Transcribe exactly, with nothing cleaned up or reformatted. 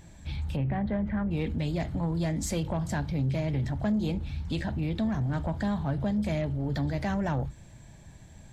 期間將參與美日澳印四國集團嘅聯合軍演，以及與東南亞國家海軍嘅互動嘅交流。